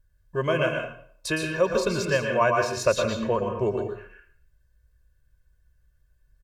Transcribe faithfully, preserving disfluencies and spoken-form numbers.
Ramona, to help us understand why this is such an important book,